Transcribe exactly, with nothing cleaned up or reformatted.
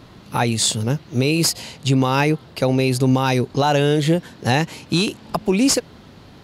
a isso, né? Mês de maio, que é o mês do maio laranja, né? E a polícia